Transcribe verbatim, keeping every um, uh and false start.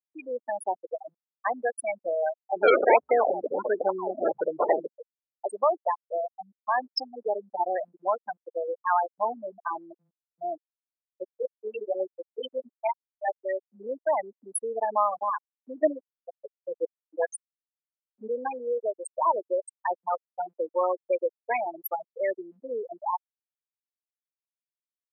Introduce myself again. I'm Brooke Santoro, a voice actor and entertainment marketing strategist. As a voice actor, I'm constantly getting better and more comfortable with how I hone in on my name. With this video, with agents, guest directors, and new friends can see what I'm all about, even if it's works. And in my years as a strategist, I've helped some of the world's biggest brands like Airbnb and Apple.